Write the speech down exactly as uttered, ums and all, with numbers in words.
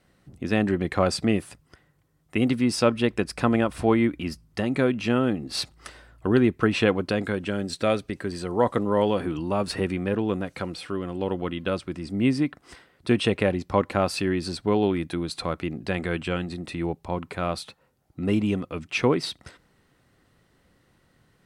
Here's Andrew Mackay-Smith. The interview subject that's coming up for you is Danko Jones. I really appreciate what Danko Jones does because he's a rock and roller who loves heavy metal, and that comes through in a lot of what he does with his music. Do check out his podcast series as well. All you do is type in Danko Jones into your podcast medium of choice.